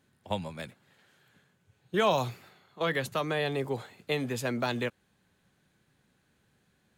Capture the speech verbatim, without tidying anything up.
homma meni? Joo, oikeastaan meidän niinku entisen bändin